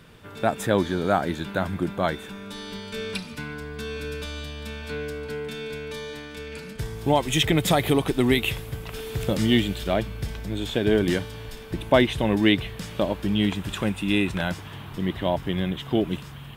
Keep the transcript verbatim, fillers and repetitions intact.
That tells you that that is a damn good bait. Right, we're just going to take a look at the rig that I'm using today. And as I said earlier, it's based on a rig that I've been using for twenty years now in my carping, and it's caught me